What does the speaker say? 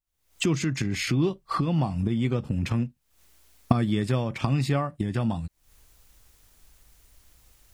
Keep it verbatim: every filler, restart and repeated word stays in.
就是指蛇和蟒的一个统称啊，也叫长仙儿，也叫蟒。